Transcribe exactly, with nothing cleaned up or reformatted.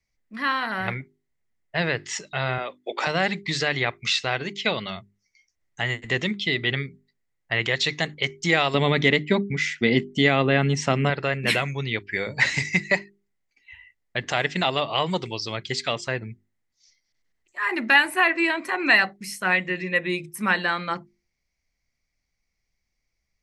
Ha. Hem, evet, e, o kadar güzel yapmışlardı ki onu. Hani dedim ki benim hani gerçekten et diye ağlamama gerek yokmuş ve et diye ağlayan insanlar da neden bunu yapıyor? Hani tarifini ala- almadım o zaman. Keşke alsaydım. Yani benzer bir yöntemle yapmışlardır yine büyük ihtimalle anlat.